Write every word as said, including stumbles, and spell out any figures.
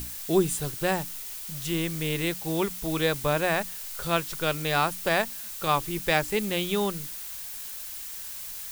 होई सकदा ऐ जे मेरे कोल पूरे ब'रै खर्च करने आस्तै काफी पैसे नेईं होन।